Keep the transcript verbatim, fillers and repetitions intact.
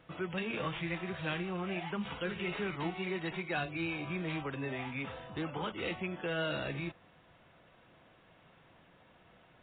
फिर भाई ऑस्ट्रेलिया के जो खिलाड़ी हैं उन्होंने एकदम पकड़ के ऐसे रोक लिया जैसे कि आगे ही नहीं बढ़ने देंगे। तो ये बहुत ही आई थिंक अजीब